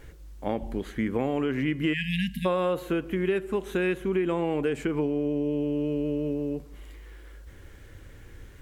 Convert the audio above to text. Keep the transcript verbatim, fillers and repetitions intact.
En poursuivant le gibier et les traces, tu les forçais sous l'élan des chevaux.